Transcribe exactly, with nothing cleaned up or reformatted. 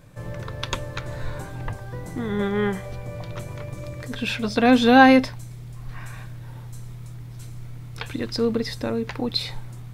М-м-м. Как же ж раздражает. Придется выбрать второй путь.